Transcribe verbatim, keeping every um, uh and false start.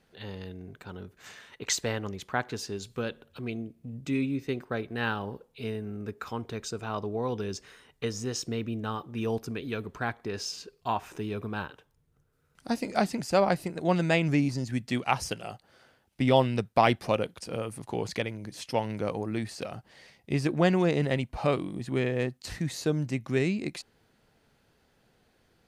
and kind of expand on these practices. But I mean, do you think right now, in the context of how the world is, is this maybe not the ultimate yoga practice off the yoga mat? I think I think so. I think that one of the main reasons we do asana, beyond the byproduct of, of course, getting stronger or looser, is that when we're in any pose, we're to some degree ex-